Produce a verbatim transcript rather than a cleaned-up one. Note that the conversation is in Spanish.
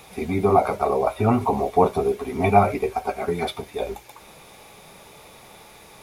Recibido la catalogación como puerto de primera y de categoría especial.